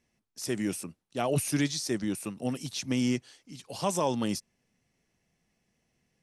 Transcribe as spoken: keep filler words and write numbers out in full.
seviyorsun. Yani o süreci seviyorsun. Onu içmeyi, iç, o haz almayı